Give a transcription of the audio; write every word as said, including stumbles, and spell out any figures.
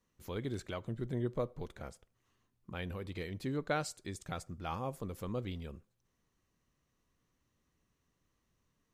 Folge des Cloud Computing Report Podcast. Mein heutiger Interviewgast ist Carsten Blaha von der Firma Venion.